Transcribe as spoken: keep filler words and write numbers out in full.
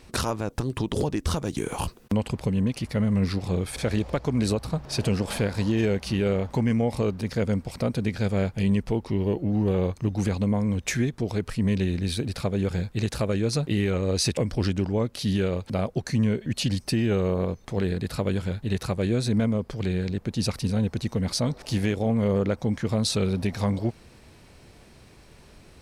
grave atteinte aux droits des travailleurs. Notre premier mai qui est quand même un jour férié, pas comme les autres. C'est un jour férié qui commémore des grèves importantes, des grèves à une époque où, où le gouvernement tuait pour réprimer les, les, les travailleurs et les travailleuses. Et c'est un projet de loi qui n'a aucune utilité pour les, les travailleurs et les travailleuses et même pour les, les petits artisans et les petits commerçants qui verront la concurrence des grands groupes